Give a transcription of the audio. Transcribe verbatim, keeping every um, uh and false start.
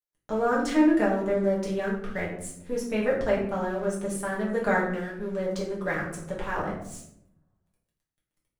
A long time ago there lived a young prince whose favorite playfellow was the son of the gardener who lived in the grounds of the palace.